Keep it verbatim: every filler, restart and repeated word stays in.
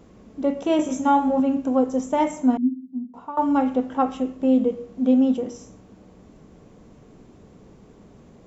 The case is now moving towards assessment of how much the club should pay the damages